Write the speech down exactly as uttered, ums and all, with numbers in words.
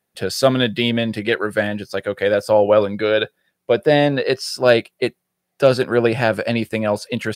to summon a demon to get revenge. It's like, okay, that's all well and good. But then it's like, it doesn't really have anything else interesting